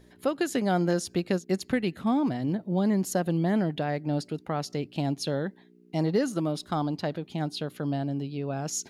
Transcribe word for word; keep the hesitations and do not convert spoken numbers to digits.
Focusing on this because it's pretty common. One in seven men are diagnosed with prostate cancer, and it is the most common type of cancer for men in the U S.